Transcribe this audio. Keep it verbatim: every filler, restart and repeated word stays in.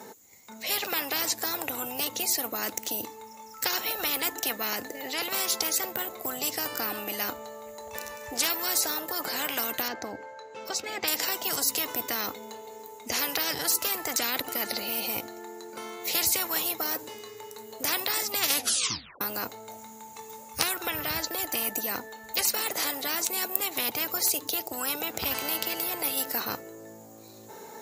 फिर मनराज काम ढूंढने की शुरुआत की। काफी मेहनत के बाद रेलवे स्टेशन पर कुल्ली का काम मिला। जब वह शाम को घर लौटा तो उसने देखा कि उसके पिता धनराज उसके इंतजार कर रहे हैं। फिर से वही बात, धनराज ने एक मांगा और मनराज ने दे दिया। इस बार धनराज ने अपने बेटे को सिक्के कुएं में फेंकने के लिए नहीं कहा।